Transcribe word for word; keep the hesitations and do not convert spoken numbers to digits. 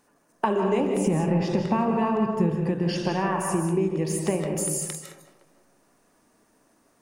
A Lumnezia resta pauc auter che da sperar sin megliers temps.